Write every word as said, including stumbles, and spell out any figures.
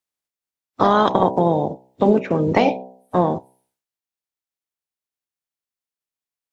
아, 어, 어. 너무 좋은데? 어.